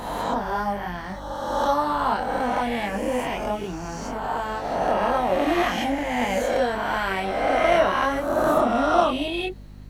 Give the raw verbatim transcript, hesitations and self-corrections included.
ของเรานะก็ตอนนี้มันคือสายเกาหลีมาใช่ปะแต่ว่าเราไม่อยากให้มันแมสเกินไปก็เลยแบบว่าผมเรานิด